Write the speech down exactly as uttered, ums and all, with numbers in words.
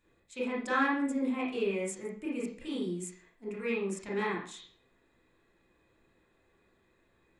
She had diamonds in her ears as big as peas and rings to match.